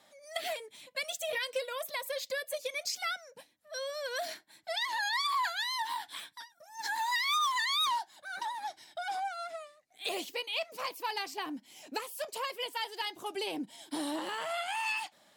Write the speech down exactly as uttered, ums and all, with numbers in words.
Nein, wenn ich die Ranke loslasse, stürze ich in den Schlamm. Ich bin ebenfalls voller Schlamm. Was zum Teufel ist also dein Problem?